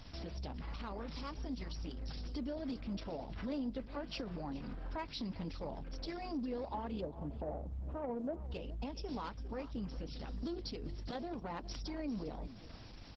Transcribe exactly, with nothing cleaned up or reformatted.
system, power passenger seat, stability control, lane departure warning, traction control, steering wheel audio control, power liftgate, anti-lock braking system, Bluetooth, leather-wrapped steering wheel.